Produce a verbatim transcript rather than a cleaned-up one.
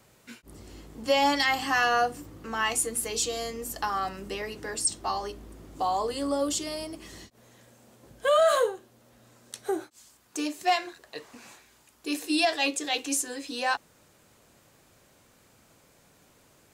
Then I have my Sensations um, Berry Burst Bali, Bali Lotion. Det er fem, det er fire rigtig, rigtig søde piger.